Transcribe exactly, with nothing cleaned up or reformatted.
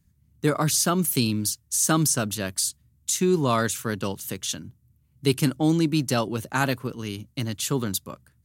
There are some themes, some subjects, too large for adult fiction. They can only be dealt with adequately in a children's book.